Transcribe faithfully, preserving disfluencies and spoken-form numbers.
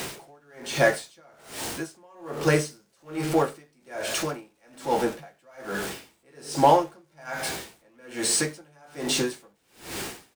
quarter inch hex chuck. This model replaces the twenty-four fifty dash twenty M twelve impact driver. It is small and compact and measures six and a half inches from